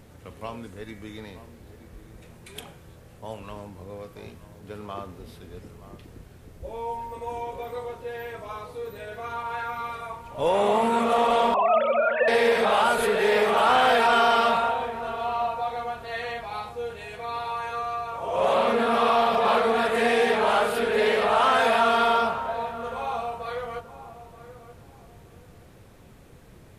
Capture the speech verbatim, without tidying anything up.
So from the very beginning, Om Namo Bhagavate Janmadasya Janmad. Om Namo Bhagavate Vasudevaya. Om Namo Bhagavate Vasudevaya. Om Namo Bhagavate Vasudevaya. Om Namo Bhagavate Vasudevaya. Om Namo Bhagavate.